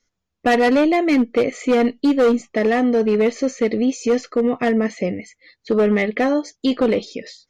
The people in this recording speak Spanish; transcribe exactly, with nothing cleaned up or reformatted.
Paralelamente se han ido instalando diversos servicios como almacenes, supermercados y colegios.